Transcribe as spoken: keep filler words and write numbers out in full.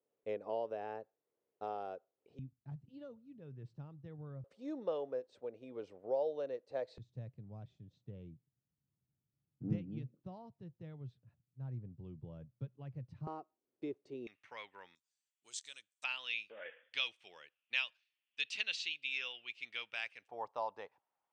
and all that. Uh, he, you know, you know this, Tom. There were a few moments when he was rolling at Texas Tech and Washington State mm-hmm. that you thought that there was not even blue blood, but like a top fifteen program was going to finally right. go for it. Now, the Tennessee deal, we can go back and forth all day.